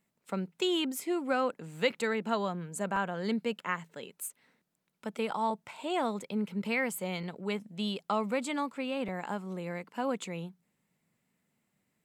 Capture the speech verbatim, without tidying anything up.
from Thebes who wrote victory poems about Olympic athletes. But they all paled in comparison with the original creator of lyric poetry.